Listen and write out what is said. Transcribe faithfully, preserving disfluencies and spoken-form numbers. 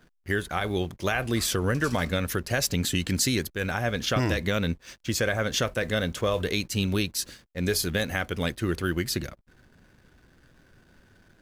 Here's, I will gladly surrender my gun for testing. So you can see it's been, I haven't shot hmm. that gun. And she said, I haven't shot that gun in twelve to eighteen weeks. And this event happened like two or three weeks ago.